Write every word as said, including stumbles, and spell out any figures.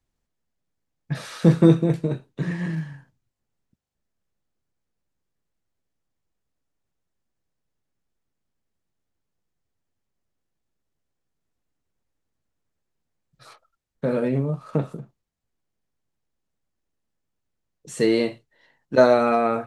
Ahora mismo. Sí. La,